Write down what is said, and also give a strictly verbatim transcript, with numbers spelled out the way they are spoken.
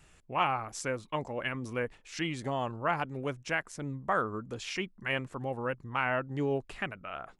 "Why," says Uncle Emsley, "she's gone riding with Jackson Bird, the sheep man from over at Mired Mule, Canada."